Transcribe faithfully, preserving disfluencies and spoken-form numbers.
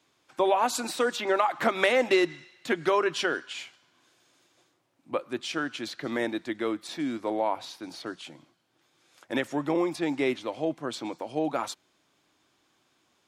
The lost and searching are not commanded to go to church, but the church is commanded to go to the lost and searching. And if we're going to engage the whole person with the whole gospel,